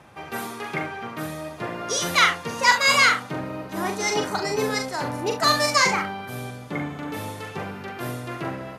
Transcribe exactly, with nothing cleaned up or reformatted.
貴様ら、今日中にこの荷物を積み込むのだ。